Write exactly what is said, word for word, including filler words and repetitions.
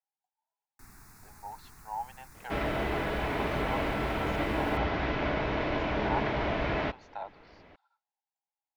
The most prominent character was dos Estados.